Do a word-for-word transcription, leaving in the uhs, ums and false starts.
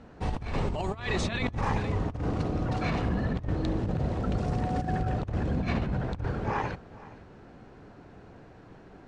All right, it's heading up.